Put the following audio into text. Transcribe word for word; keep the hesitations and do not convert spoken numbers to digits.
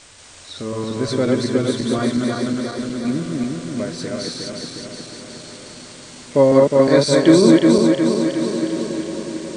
So this value becomes minus by six. For S two,